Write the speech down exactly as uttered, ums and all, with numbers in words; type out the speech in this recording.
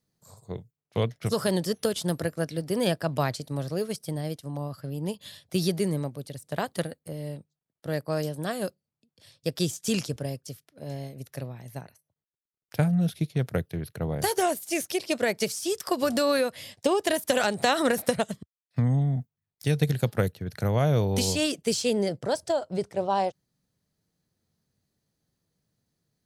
От... Слухай, ну ти точно приклад людини, яка бачить можливості навіть в умовах війни. Ти єдиний, мабуть, ресторатор, е, про якого я знаю, який стільки проєктів е, відкриває зараз. Та, ну, скільки я проєктів відкриваю? Та, да, скільки проєктів. Сітку будую, тут ресторан, там ресторан. Mm, я декілька проєктів відкриваю. Ти ще, ти ще й не просто відкриваєш